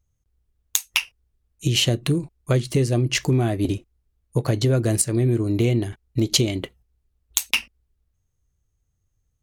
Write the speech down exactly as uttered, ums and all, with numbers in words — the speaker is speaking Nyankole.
ishatu wagitezamu kikumi abiri okagibaganisamu emirundi ena nikyenda.